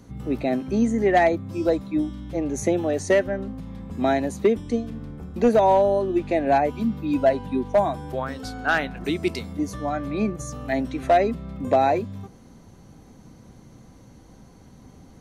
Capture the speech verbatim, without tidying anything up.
we can easily write P by Q in the same way. Seven minus fifteen. This is all we can write in P by Q form. zero point nine repeating. This one means ninety-five by